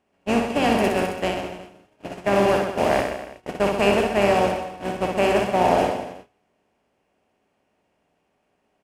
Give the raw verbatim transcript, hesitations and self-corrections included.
You can do those things. You just gotta work for it. It's okay to fail, and it's okay to fall.